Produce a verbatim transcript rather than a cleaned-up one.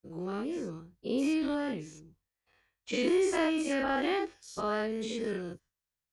Гуманизм и индивидуализм. Четыре столетия подряд половина четырнадцатого